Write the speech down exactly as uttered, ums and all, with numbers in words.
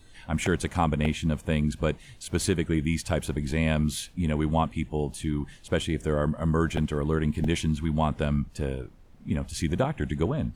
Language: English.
I'm sure it's a combination of things, but specifically these types of exams, you know, we want people to, especially if there are emergent or alerting conditions, we want them to, you know, to see the doctor, to go in.